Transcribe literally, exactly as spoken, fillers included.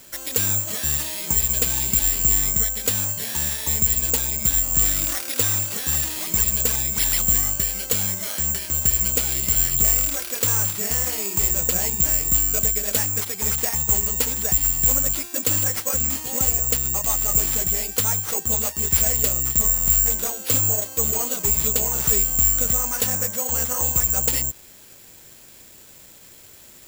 So pull up your tail, huh, and don't trip off the wannabes you wanna see, cause I'ma have it going on like the